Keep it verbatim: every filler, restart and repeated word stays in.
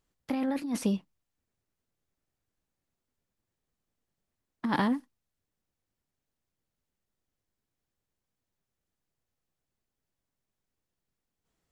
Trailernya sih. Ah, ah.